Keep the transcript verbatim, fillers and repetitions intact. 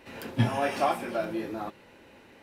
I don't like talking about Vietnam.